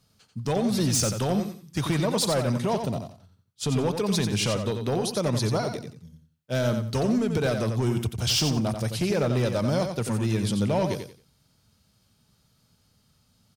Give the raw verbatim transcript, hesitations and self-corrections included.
De visar, de, till skillnad från Sverigedemokraterna, så låter de sig inte köra, då, då ställer de sig i vägen. De är beredda att gå ut och personattackera ledamöter från regeringsunderlaget.